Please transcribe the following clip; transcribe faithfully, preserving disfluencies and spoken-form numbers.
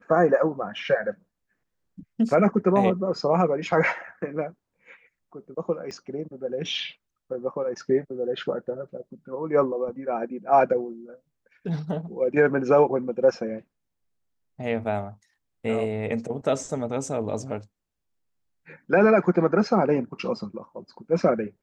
منفعله قوي مع الشعر. فانا كنت بقعد ايه. بقى الصراحه ماليش حاجه لا، كنت باخد ايس كريم ببلاش. كنت باخد ايس كريم ببلاش وقتها، فكنت بقول يلا بقى دينا قاعدين قاعده وال- وادينا بنزوق من المدرسه يعني. ايوه فاهمك. اه. إيه. انت كنت اصلا مدرسه ولا ازهر؟ لا لا لا، كنت مدرسه عاديه، ما كنتش ازهر لا خالص، كنت مدرسه عاديه.